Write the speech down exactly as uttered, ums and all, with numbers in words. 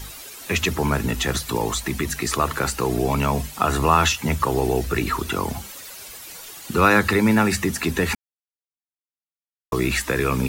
Ešte pomerne čerstvou, s typicky sladkastou vôňou a zvláštne kovovou príchuťou. Dvaja kriminalistickí technikových sterilných